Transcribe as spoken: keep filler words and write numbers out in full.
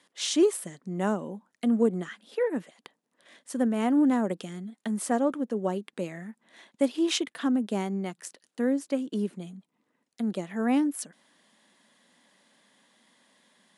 She said no, and would not hear of it. So the man went out again, and settled with the White Bear that he should come again next Thursday evening, and get her answer.